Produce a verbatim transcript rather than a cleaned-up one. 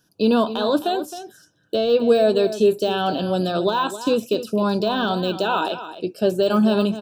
You know, you know elephants, elephants, they wear their teeth down, and when their last tooth gets worn down, they die because they don't have any